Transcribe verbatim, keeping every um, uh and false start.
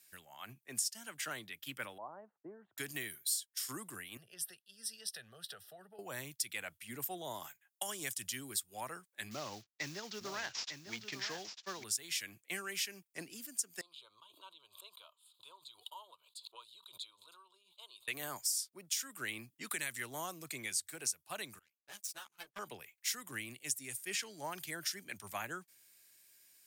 your lawn. Instead of trying to keep it alive, there's good news. TruGreen is the easiest and most affordable way to get a beautiful lawn. All you have to do is water and mow, and they'll do the rest. And Weed control, rest. fertilization, aeration, and even some things you might not even think of. They'll do all of it, while you can do literally anything else. With TruGreen, you can have your lawn looking as good as a putting green. That's not hyperbole. TruGreen is the official lawn care treatment provider